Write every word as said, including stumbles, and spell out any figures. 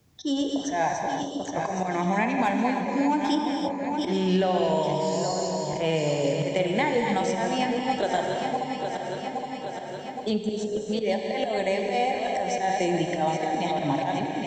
O sea, o sea, como no es un animal muy común aquí, los eh, veterinarios no sabían cómo tratarlo. Incluso los videos que logré ver, o sea, te indicaban que tenías que matarlo.